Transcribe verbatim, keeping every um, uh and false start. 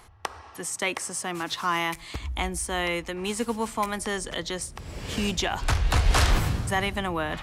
The stakes are so much higher, and so the musical performances are just huger. Is that even a word?